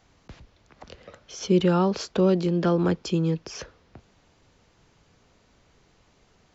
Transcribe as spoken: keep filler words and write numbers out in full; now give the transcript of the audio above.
сериал сто один далматинец